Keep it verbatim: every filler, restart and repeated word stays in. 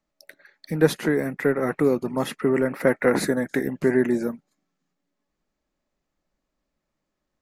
Industry and trade are two of the most prevalent factors in active imperialism.